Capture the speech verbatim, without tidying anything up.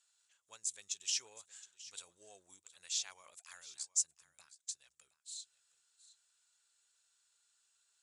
Once ventured ashore, but a war whoop and a shower of arrows sent them back to their boats.